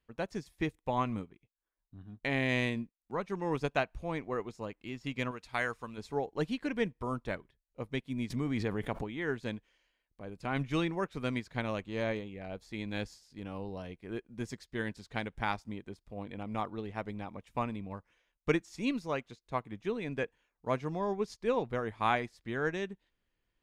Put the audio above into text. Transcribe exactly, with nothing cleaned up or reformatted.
That's his fifth Bond movie. Mm-hmm. And Roger Moore was at that point where it was like, is he going to retire from this role? Like, he could have been burnt out of making these movies every couple of years. And by the time Julian works with him, he's kind of like, yeah, yeah, yeah, I've seen this, you know, like th- this experience has kind of passed me at this point, and I'm not really having that much fun anymore. But it seems like, just talking to Julian, that Roger Moore was still very high-spirited.